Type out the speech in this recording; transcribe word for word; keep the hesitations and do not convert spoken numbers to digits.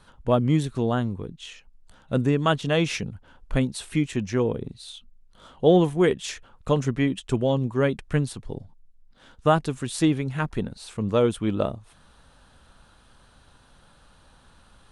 by musical language, and the imagination paints future joys, all of which contribute to one great principle, that of receiving happiness from those we love.